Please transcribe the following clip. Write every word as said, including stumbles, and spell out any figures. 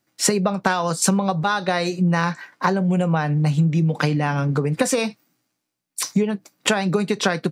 sa ibang tao sa mga bagay na alam mo naman na hindi mo kailangan gawin. Kasi you're not trying, going to try to